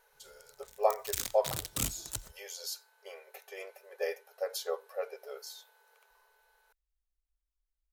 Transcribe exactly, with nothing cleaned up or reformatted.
The flanked octopus uses ink to intimidate potential predators.